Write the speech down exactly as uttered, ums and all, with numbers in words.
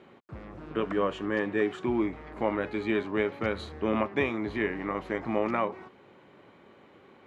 What up, y'all? It's your man Dave Stewie, performing at this year's Red Fest, doing my thing this year, you know what I'm saying? Come on out.